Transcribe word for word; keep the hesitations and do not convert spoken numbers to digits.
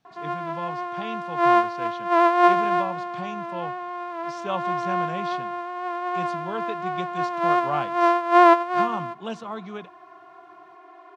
if it involves painful conversation, if it involves painful self-examination, it's worth it to get this part right. Come, let's argue it